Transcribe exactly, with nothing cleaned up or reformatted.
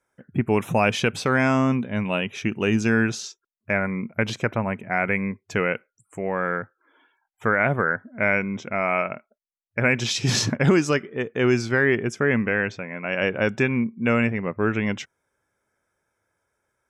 people would fly ships around and like shoot lasers, and I just kept on like adding to it for forever, and uh and I just used, it was like it, it was very it's very embarrassing, and I, I I didn't know anything about versioning a